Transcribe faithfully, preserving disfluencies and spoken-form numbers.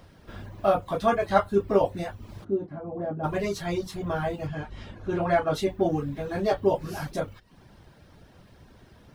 เอ่อขอโทษนะครับคือปลวกเนี่ยคือทางโรงแรมเราไม่ได้ใช้ใช้ไม้นะฮะคือโรงแรมเราใช้ปูนดังนั้นเนี่ยปลวกมันอาจจะ